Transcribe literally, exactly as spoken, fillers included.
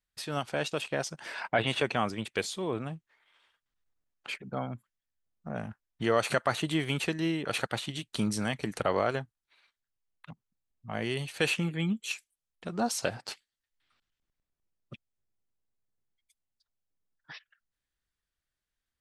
Se na festa, acho que é essa. A gente aqui é umas vinte pessoas, né? Acho que dá um. É. E eu acho que a partir de vinte ele. Acho que a partir de quinze, né? Que ele trabalha. Aí a gente fecha em vinte, já dá certo.